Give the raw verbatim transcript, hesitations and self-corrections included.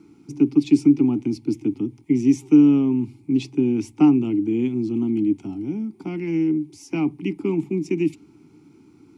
Peste tot și suntem atenți peste tot. Există niște standarde în zona militară care se aplică în funcție de